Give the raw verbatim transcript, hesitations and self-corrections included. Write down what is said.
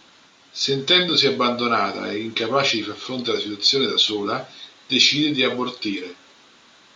Sentendosi abbandonata e incapace di far fronte alla situazione da sola, decide di abortire.